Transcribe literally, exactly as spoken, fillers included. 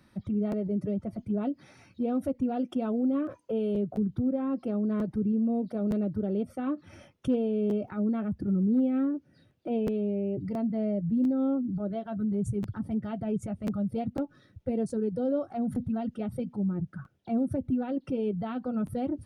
actividades dentro de este festival, y es un festival que aúna eh, cultura, que aúna turismo, que aúna naturaleza, que aúna gastronomía, eh, grandes vinos, bodegas donde se hacen catas y se hacen conciertos, pero sobre todo es un festival que hace comarca. Es un festival que da a conocer